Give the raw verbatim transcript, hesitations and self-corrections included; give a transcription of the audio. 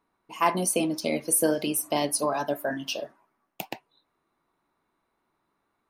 It had no sanitary facilities, beds, or other furniture.